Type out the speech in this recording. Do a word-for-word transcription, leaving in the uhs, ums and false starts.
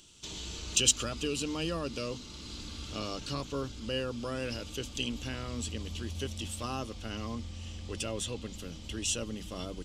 Just crap that was in my yard though. Uh, copper bear bright, I had fifteen pounds, it gave me three fifty-five a pound, which I was hoping for three seventy-five.